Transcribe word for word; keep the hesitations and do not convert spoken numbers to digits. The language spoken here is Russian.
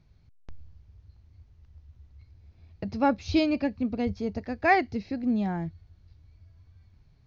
Это вообще никак не пройти. Это какая-то фигня.